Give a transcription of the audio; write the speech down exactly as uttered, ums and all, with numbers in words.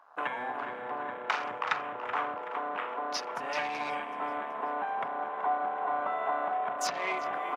Today, take